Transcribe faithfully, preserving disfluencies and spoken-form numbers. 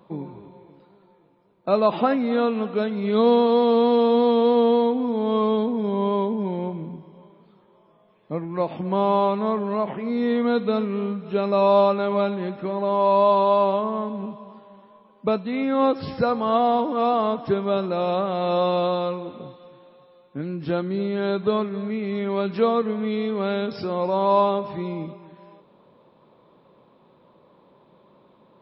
الحي القيوم الرحمن الرحيم ذا الجلال والإكرام بديع السماوات والأرض من جميع ظلمي وجرمي وإسرافي